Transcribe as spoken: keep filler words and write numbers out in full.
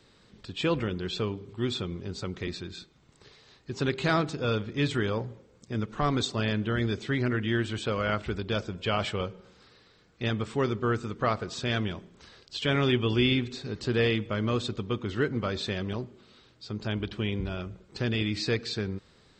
to children. They're so gruesome in some cases. It's an account of Israel in the Promised Land during the three hundred years or so after the death of Joshua and before the birth of the prophet Samuel. It's generally believed today by most that the book was written by Samuel, sometime between uh, ten eighty-six and